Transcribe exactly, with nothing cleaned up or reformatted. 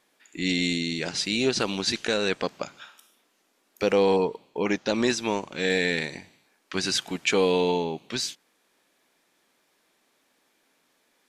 y así, o sea, música de papá. Pero ahorita mismo, eh, pues escucho, pues